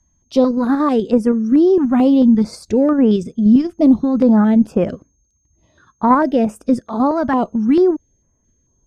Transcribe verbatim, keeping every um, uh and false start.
July is rewriting the stories you've been holding on to. August is all about re-